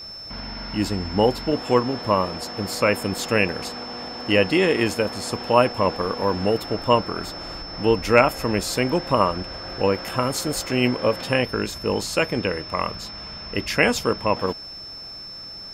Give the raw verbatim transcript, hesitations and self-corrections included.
using multiple portable ponds and siphon strainers. The idea is that the supply pumper, or multiple pumpers, will draft from a single pond while a constant stream of tankers fills secondary ponds. A transfer pumper